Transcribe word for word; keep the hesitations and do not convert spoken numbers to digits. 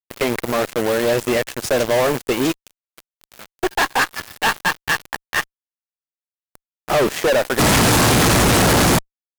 King commercial where he has the extra set of arms to eat. Oh shit, I forgot.